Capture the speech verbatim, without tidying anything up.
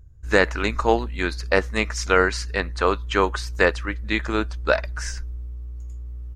that Lincoln used ethnic slurs and told jokes that ridiculed blacks.